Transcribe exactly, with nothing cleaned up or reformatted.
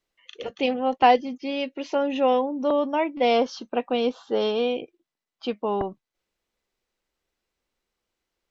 Eu tenho vontade de ir pro São João do Nordeste pra conhecer, tipo,